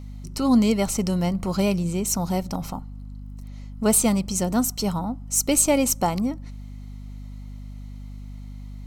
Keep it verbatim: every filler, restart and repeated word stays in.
tourner vers ces domaines pour réaliser son rêve d'enfant. Voici un épisode inspirant, spécial Espagne,